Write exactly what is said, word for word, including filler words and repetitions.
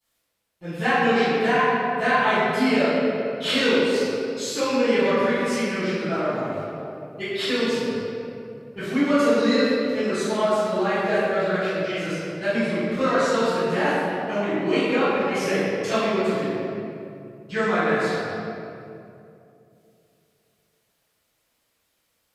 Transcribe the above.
And that notion, that, that idea kills so many of our preconceived notions about our life. It kills them. If we want to live in response to the life, death, and resurrection of Jesus, that means we put ourselves to death and we wake up and we say, tell me what to do. You're my master.